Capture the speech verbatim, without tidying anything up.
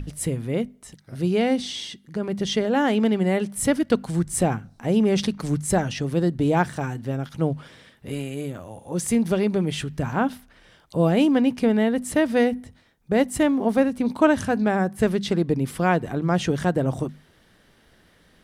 צוות, ויש גם את השאלה, האם אני מנהל צוות או קבוצה? האם יש לי קבוצה שעובדת ביחד, ואנחנו אה, עושים דברים במשותף, או האם אני כמנהלת צוות, בעצם עובדת עם כל אחד מהצוות שלי בנפרד, על משהו אחד, על החוד.